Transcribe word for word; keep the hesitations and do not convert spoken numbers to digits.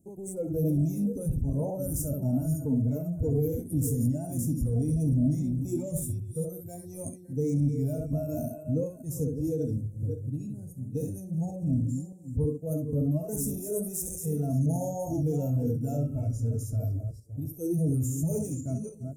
cuyo advenimiento es por obra de Satanás con gran poder y señales y prodigios mentirosos, todo engaño de iniquidad para los que se pierden, doctrinas de demonios, por cuanto no recibieron, dice, el amor de la verdad para ser salvos. Cristo dijo, yo soy el campo.